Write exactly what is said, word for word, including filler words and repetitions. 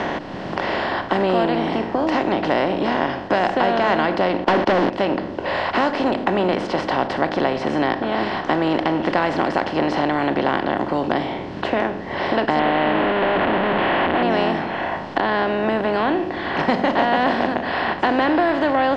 I mean, people? Technically, yeah. But so, again, I don't, I don't think. How can you, I mean, it's just hard to regulate, isn't it? Yeah. I mean, and the guy's not exactly going to turn around and be like, "Don't record me." True. Looks um, anyway, yeah. um, moving on. uh, a member of the Royal